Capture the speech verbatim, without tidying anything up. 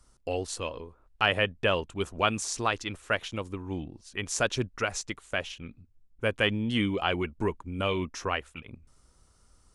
Also, I had dealt with one slight infraction of the rules in such a drastic fashion that they knew I would brook no trifling.